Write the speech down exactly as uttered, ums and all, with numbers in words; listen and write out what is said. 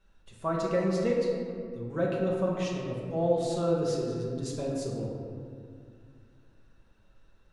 To fight against it, the regular functioning of all services is indispensable.